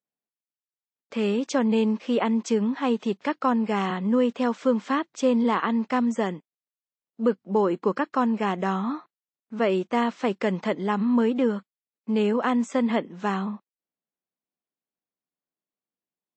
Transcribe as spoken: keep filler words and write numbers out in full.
Thế cho nên khi ăn trứng hay thịt các con gà nuôi theo phương pháp trên là ăn căm giận, bực bội của các con gà đó. Vậy ta phải cẩn thận lắm mới được, nếu ăn sân hận vào.